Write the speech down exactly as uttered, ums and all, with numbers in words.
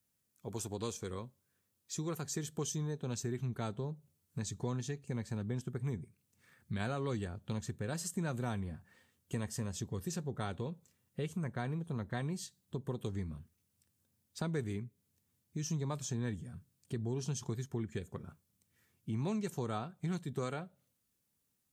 όπως το ποδόσφαιρο, σίγουρα θα ξέρεις πώς είναι το να σε ρίχνουν κάτω, να σηκώνεσαι και να ξαναμπαίνεις στο παιχνίδι. Με άλλα λόγια, το να ξεπεράσεις την αδράνεια και να ξανασηκωθείς από κάτω έχει να κάνει με το να κάνεις το πρώτο βήμα. Σαν παιδί, ήσουν γεμάτος ενέργεια και μπορούσες να σηκωθείς πολύ πιο εύκολα. Η μόνη διαφορά είναι ότι τώρα